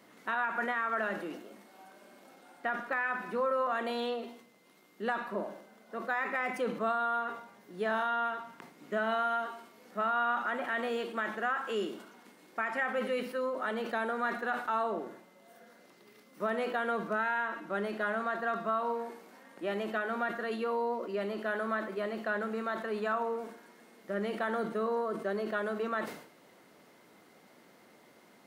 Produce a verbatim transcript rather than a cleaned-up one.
આવા આપણને આવડવા જોઈએ. ટપકા જોડો અને લખો. તો કયા કયા છે? ભ, ય, ધ, ફ અને અને એક માત્ર એ. પાછળ આપણે જોઈશું અને કાનો માત્ર અવ, ભને કાનો ભા, ભને કાનો માત્ર ભવ, યને કાનો માત્ર યો, યને કાનો માત્ર યને કાનો બે માત્ર યવ, ધને કાનો ધો, ધને કાનો બે માત્ર